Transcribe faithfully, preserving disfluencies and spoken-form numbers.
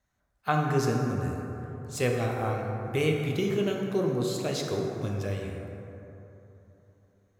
आं गोजोन मोनो जेब्ला आं बे बिदै गोनां तरमुज स्लाइसखौ मोनजायो।